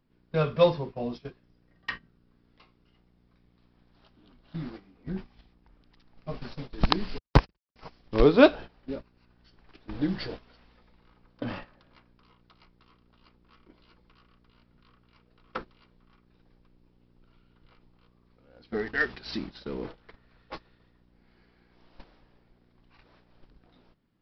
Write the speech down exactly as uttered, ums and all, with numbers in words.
The belt will polish it. Oh, is it? Yeah. It's a new truck. It's very dark to see, so.